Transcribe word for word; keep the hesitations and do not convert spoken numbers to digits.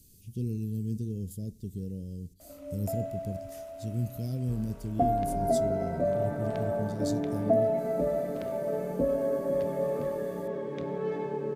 tutto l'allenamento che avevo fatto, che ero, ero troppo partito. Cioè, con calma mi metto lì e lo faccio, ricominciare a settembre.